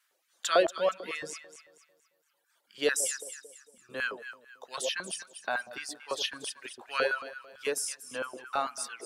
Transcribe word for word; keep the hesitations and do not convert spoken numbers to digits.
Type one is yes, no questions, and these questions require yes, no answers.